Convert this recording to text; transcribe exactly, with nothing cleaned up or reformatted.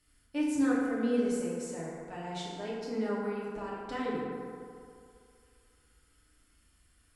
It's not for me to say, sir, but I should like to know where you thought of dining.